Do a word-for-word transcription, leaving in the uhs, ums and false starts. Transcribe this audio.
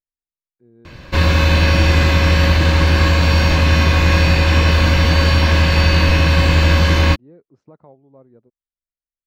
diye ıslak havlular ya da